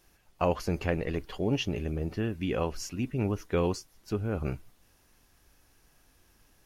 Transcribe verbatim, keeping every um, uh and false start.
Auch sind keine elektronischen Elemente wie auf "Sleeping with Ghosts" zu hören.